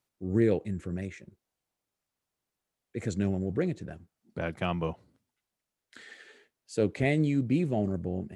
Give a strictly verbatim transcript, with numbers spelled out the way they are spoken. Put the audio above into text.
real information because no one will bring it to them. Bad combo. So can you be vulnerable